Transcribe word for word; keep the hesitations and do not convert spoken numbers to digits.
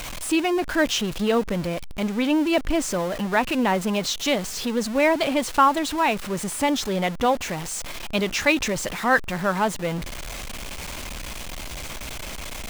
Seizing the kerchief, he opened it, and reading the epistle and recognizing its gist, he was aware that his father's wife was essentially an adulteress and a traitress at heart to her husband.